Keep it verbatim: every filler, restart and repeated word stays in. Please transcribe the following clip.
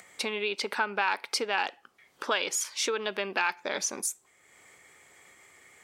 opportunity to come back to that place. She wouldn't have been back there since